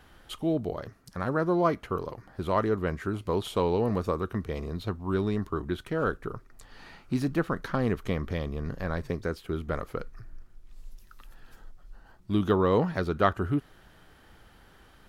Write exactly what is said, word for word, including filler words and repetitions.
Schoolboy, and I rather like Turlough. His audio adventures, both solo and with other companions, have really improved his character. He's a different kind of companion, and I think that's to his benefit. Lou Garreau has a Doctor Who